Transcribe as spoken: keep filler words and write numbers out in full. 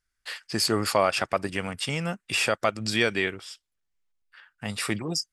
Não sei se você ouviu falar Chapada Diamantina e Chapada dos Veadeiros. A gente foi duas.